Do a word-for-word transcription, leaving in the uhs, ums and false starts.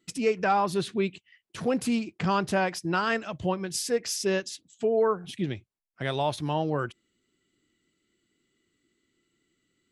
sixty-eight dials this week, twenty contacts, nine appointments, six sits, four, excuse me, I got lost in my own words.